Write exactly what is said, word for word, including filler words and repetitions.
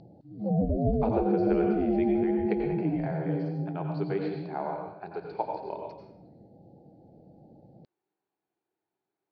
Other facilities include picnicking areas, an observation tower, and a tot lot.